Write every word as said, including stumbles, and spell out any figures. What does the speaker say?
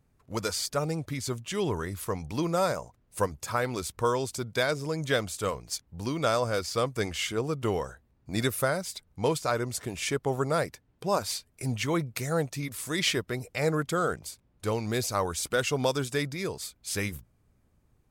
with a stunning piece of jewelry from Blue Nile. From timeless pearls to dazzling gemstones, Blue Nile has something she'll adore. Need it fast? Most items can ship overnight. Plus, enjoy guaranteed free shipping and returns. Don't miss our special Mother's Day deals. Save